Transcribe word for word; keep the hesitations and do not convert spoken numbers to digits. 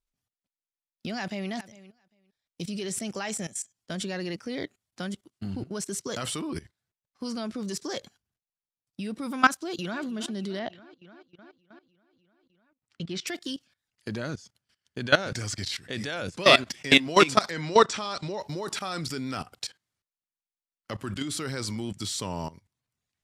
You don't got to pay me nothing. If you get a sync license, don't you got to get it cleared? Don't you? Mm-hmm. Who, what's the split? Absolutely. Who's going to approve the split? You approving my split? You don't have permission to do that. It gets tricky. It does. It does. It does get tricky. It does. But and, in and, more time, in more time, more more times than not, a producer has moved the song